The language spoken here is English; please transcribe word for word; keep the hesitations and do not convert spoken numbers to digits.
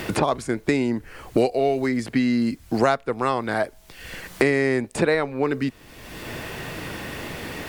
the topics and theme will always be wrapped around that. And today I'm going to be